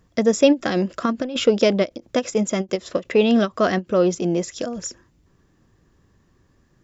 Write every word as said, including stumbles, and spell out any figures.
At the same time, companies should get the tax incentives for training local employees in these skills.